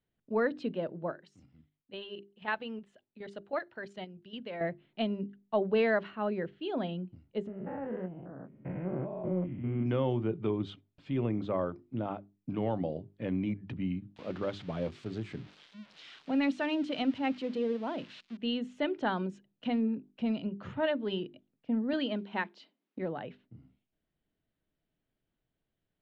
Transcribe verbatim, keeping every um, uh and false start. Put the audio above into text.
were to get worse. Mm-hmm. They having your support person be there and aware of how you're feeling is know that those feelings are not normal and need to be addressed by a physician. When they're starting to impact your daily life, these symptoms can can incredibly can really impact your life.